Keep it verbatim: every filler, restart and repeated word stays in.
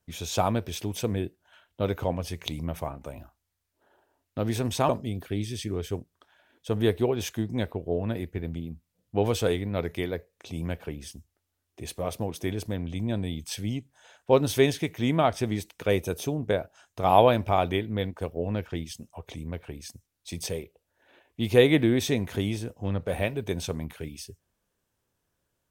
viser samme beslutsomhed, når det kommer til klimaforandringer. Når vi som samfund i en krisesituation, som vi har gjort i skyggen af coronaepidemien, hvorfor så ikke, når det gælder klimakrisen? Det spørgsmål stilles mellem linjerne i et tweet, hvor den svenske klimaaktivist Greta Thunberg drager en parallel mellem coronakrisen og klimakrisen. Citat: Vi kan ikke løse en krise uden at behandle den som en krise.